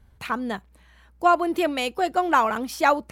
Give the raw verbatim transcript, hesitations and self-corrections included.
贪啦。郭文婷骂过讲老人消